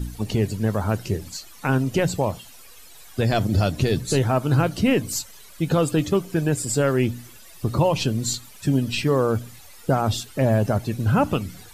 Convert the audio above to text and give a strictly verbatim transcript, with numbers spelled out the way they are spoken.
My kids have never had kids. And guess what? They haven't had kids. They haven't had kids because they took the necessary precautions to ensure that uh, that didn't happen.